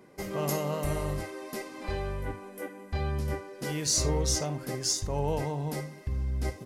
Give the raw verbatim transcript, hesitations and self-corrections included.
Ісусом Христом